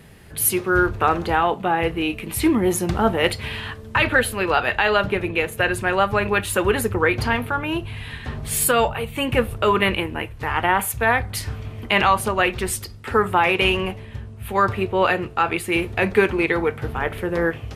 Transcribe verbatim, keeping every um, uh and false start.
super bummed out by the consumerism of it. I personally love it. I love giving gifts. That is my love language, so it is a great time for me. So I think of Odin in like that aspect, and also like just providing for people, and obviously a good leader would provide for their